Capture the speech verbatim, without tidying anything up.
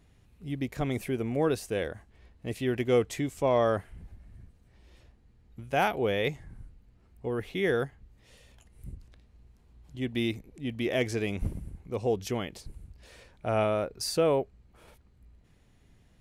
you'd be coming through the mortise there. And if you were to go too far that way, over here, you'd be you'd be exiting the whole joint. Uh, so